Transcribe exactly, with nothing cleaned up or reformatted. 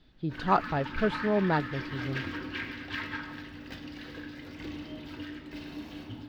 He taught by personal magnetism.